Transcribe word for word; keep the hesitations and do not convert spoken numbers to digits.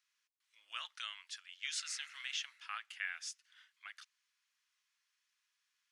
Welcome to the Useless Information Podcast. My cl-